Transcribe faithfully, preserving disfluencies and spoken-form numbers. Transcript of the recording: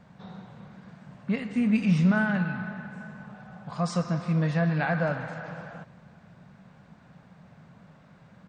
يأتي بإجمال، وخاصة في مجال العدد.